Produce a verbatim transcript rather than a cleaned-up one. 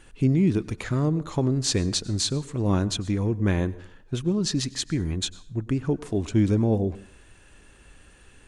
He knew that the calm common sense and self-reliance of the old man, as well as his experience, would be helpful to them all.